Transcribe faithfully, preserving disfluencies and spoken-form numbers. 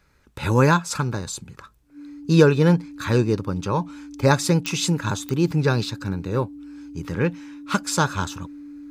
배워야 산다였습니다. 이 열기는 가요계에도 번져 대학생 출신 가수들이 등장하기 시작하는데요. 이들을 학사 가수라고